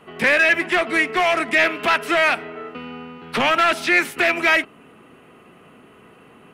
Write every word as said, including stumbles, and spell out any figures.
テレビ局イコール原発、このシステムが